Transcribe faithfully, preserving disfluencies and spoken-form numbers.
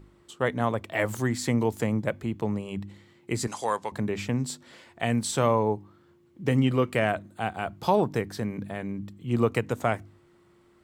right now. Like every single thing that people need is in horrible conditions. And so then you look at, at, at politics and, and you look at the fact